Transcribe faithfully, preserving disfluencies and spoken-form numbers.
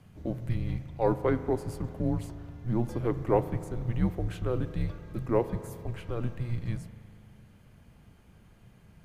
of the R five processor cores. We also have graphics and video functionality. The graphics functionality is